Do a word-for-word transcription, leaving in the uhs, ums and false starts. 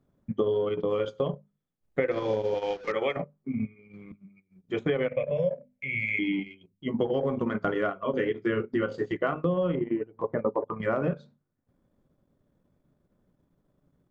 y todo esto. Pero, pero bueno, mmm, yo estoy abierto a todo y, y un poco con tu mentalidad, ¿no? De ir diversificando y ir cogiendo oportunidades.